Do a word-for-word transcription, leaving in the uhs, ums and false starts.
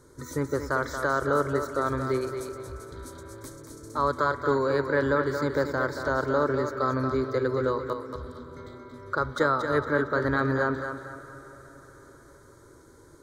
Disney plus హాట్స్టార్లో release కానుంది. Avatar two ఏప్రిల్లో Disney plus హాట్స్టార్లో release కానుంది తెలుగులో. కబ్జా ఏప్రిల్ పదిన